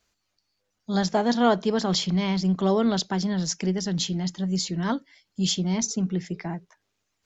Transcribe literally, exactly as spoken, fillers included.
Les dades relatives al xinès inclouen les pàgines escrites en xinès tradicional i xinès simplificat.